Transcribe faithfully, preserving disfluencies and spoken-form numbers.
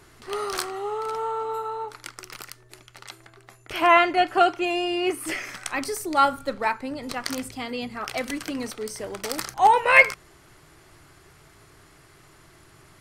Panda cookies! I just love the wrapping in Japanese candy and how everything is resealable. Oh my